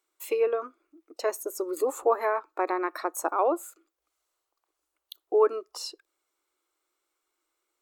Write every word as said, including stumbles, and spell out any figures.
empfehle. Teste es sowieso vorher bei deiner Katze aus und